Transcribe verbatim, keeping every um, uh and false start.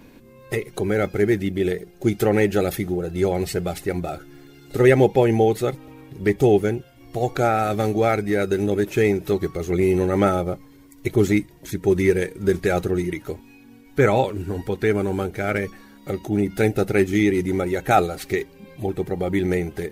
E, come era prevedibile, qui troneggia la figura di Johann Sebastian Bach. Troviamo poi Mozart, Beethoven, poca avanguardia del Novecento che Pasolini non amava, e così si può dire del teatro lirico. Però non potevano mancare alcuni trentatré giri di Maria Callas che molto probabilmente